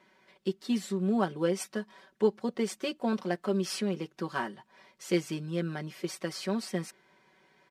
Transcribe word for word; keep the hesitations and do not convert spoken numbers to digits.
et Kisumu à l'ouest pour protester contre la commission électorale. Ces énièmes manifestations s'inscrivent